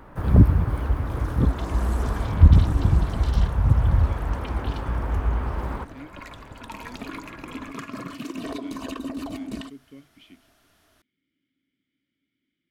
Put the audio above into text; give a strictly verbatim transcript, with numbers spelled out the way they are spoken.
Çok tuhaf bir şekil.